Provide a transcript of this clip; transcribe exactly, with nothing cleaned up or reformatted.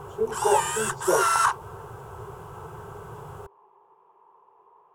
cinco y seis.